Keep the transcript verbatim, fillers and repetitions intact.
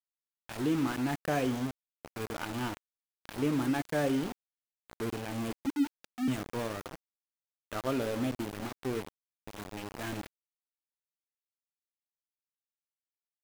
Halima Nakai obedo anga? Halima Nakai obedo langec me aboro dok oloyo medal mapol i lobo Uganda.